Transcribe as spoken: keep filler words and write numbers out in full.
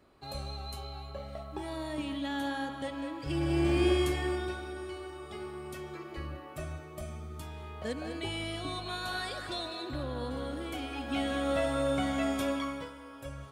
Ngài là tình yêu, tình yêu mãi không đổi dời.